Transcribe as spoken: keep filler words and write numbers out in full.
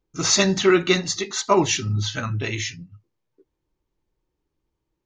The Center Against Expulsions Foundation.